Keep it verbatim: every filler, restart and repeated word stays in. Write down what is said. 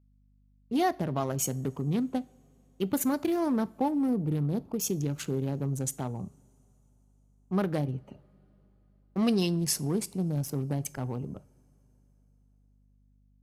Я оторвалась от документа и посмотрела на полную брюнетку, сидевшую рядом за столом. Маргарита, мне не свойственно осуждать кого-либо.